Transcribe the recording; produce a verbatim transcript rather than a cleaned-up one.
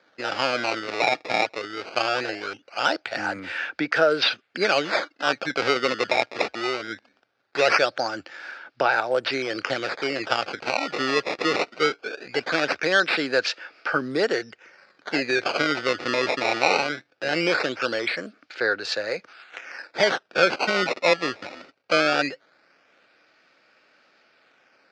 at home on your laptop or your phone or your iPad mm. because, you know, like people who are going to go back to school and brush up on biology and chemistry and toxicology, it's just the, the transparency that's permitted to the exchange of information online and misinformation, fair to say, has, has changed everything. And